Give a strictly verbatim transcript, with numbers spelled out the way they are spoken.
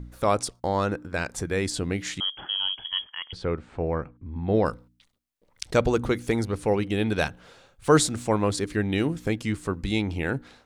thoughts on that today. So make sure you episode for more. A couple of quick things before we get into that. First and foremost, if you're new, thank you for being here.